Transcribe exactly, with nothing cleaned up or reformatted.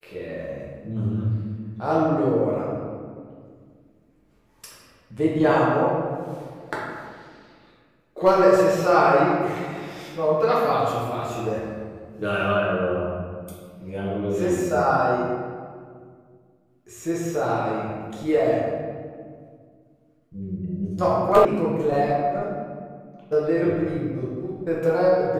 Ok. Mm-hmm. Allora, vediamo quale, se sai, no, te la faccio facile. Dai, vai, allora. Se sai, se sai chi è, no, quali club, davvero vinto tutte e tre